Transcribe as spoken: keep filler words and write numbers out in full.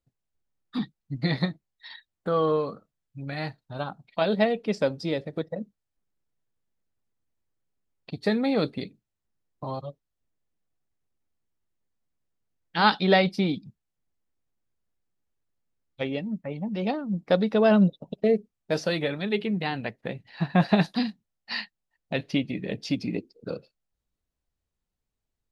तो मैं हरा फल है कि सब्जी ऐसे कुछ है? किचन में ही होती है। और हाँ, इलायची। सही है ना, सही ना, देखा। कभी कभार हम जाते हैं रसोई घर में लेकिन ध्यान रखते हैं। अच्छी चीज है, अच्छी चीज है, चलो।